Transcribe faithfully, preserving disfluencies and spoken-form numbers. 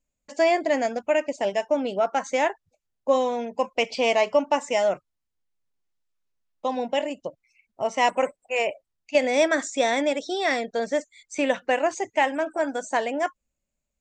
Estoy entrenando para que salga conmigo a pasear con, con pechera y con paseador, como un perrito. O sea, porque tiene demasiada energía. Entonces, si los perros se calman cuando salen a